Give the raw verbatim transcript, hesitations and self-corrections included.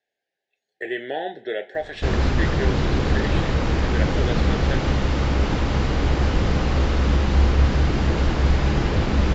Elle est membre de la Professional Speakers Association et de la Fondation Saint-Louis.